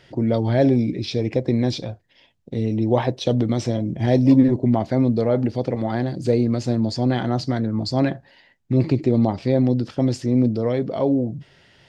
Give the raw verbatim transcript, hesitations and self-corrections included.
كلها. وهل الشركات الناشئة إيه، لواحد شاب مثلا، هل دي بيكون معفية من الضرائب لفترة معينة؟ زي مثلا المصانع، أنا أسمع إن المصانع ممكن تبقى معفية لمدة خمس سنين من الضرائب، أو